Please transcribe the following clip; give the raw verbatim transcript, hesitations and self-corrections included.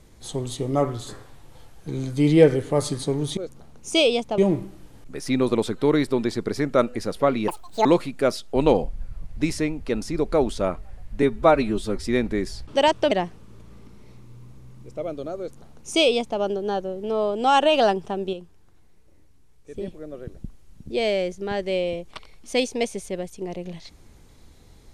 solucionables, diría de fácil solución. Sí, ya está. Vecinos de los sectores donde se presentan esas fallas, lógicas o no, dicen que han sido causa de varios accidentes. ¿Está abandonado esto? Sí, ya está abandonado. No, no arreglan también. ¿Qué sí. tiempo que no arreglan? Ya es más de seis meses se va sin arreglar.